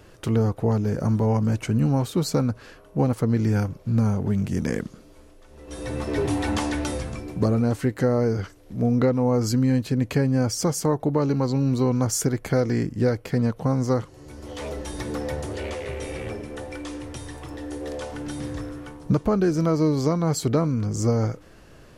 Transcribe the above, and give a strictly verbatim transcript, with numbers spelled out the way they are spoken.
tolewa kwa wale ambao wameachwa nyuma, hususan wana familia na wengine. Barani Afrika, muungano wa Azimio nchini Kenya sasa wakubali mazungumzo na serikali ya Kenya Kwanza. Na pande zinazozozana Sudan za